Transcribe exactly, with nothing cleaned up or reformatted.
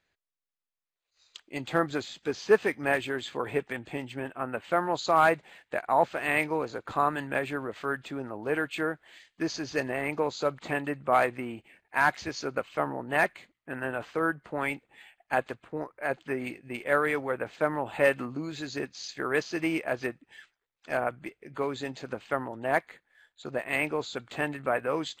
In terms of specific measures for hip impingement, on the femoral side, the alpha angle is a common measure referred to in the literature. This is an angle subtended by the axis of the femoral neck, and then a third point at the point at the the area where the femoral head loses its sphericity as it uh, goes into the femoral neck. So the angle subtended by those